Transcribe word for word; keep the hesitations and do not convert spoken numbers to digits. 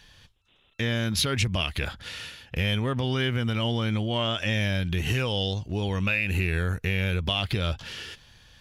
and Serge Ibaka. And we're believing that only Noah and Hill will remain here, and Ibaka